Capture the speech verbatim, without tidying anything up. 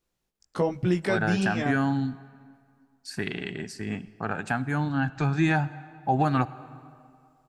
Fuera de Complicadinha. Champions, sí, sí, fuera de Champions estos días, o bueno, los